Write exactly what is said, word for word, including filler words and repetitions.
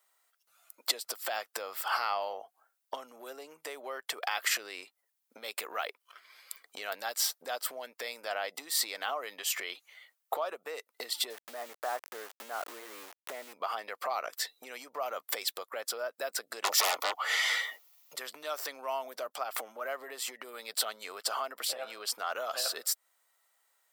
just the fact of how unwilling they were to actually make it right. You know, and that's that's one thing that I do see in our industry quite a bit, is just manufacturers not really standing behind their product. You know, you brought up Facebook, right? So that that's a good example. There's nothing wrong with our platform. Whatever it is you're doing, it's on you. It's one hundred percent yep. you. It's not us. Yep. It's